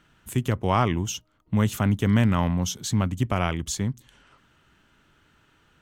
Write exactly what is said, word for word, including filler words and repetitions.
και από άλλους, μου έχει φανεί και εμένα όμως σημαντική παράληψη,